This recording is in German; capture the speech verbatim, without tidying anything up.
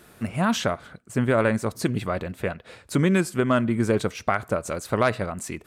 Herrscher sind wir allerdings auch ziemlich weit entfernt. Zumindest, wenn man die Gesellschaft Spartas als Vergleich heranzieht.